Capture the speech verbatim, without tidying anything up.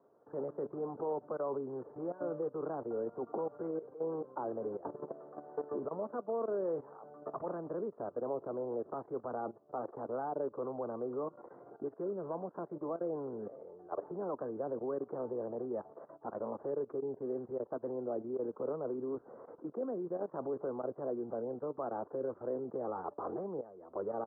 En este tiempo provincial de tu radio, de tu COPE en Almería. Y vamos a por, eh, a por la entrevista. Tenemos también espacio para, para charlar con un buen amigo. Y es que hoy nos vamos a situar en, en la vecina localidad de Huércal de Almería para conocer qué incidencia está teniendo allí el coronavirus y qué medidas ha puesto en marcha el ayuntamiento para hacer frente a la pandemia y apoyar